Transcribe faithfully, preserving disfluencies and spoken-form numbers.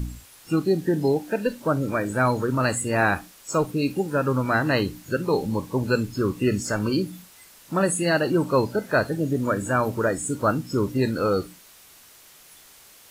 Triều Tiên tuyên bố cắt đứt quan hệ ngoại giao với Malaysia sau khi quốc gia Đông Nam Á này dẫn độ một công dân Triều Tiên sang Mỹ. Malaysia đã yêu cầu tất cả các nhân viên ngoại giao của Đại sứ quán Triều Tiên ở